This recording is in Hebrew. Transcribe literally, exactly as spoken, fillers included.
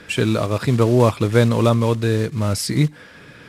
של ערכים ורוח לבין עולם מאוד מעשי.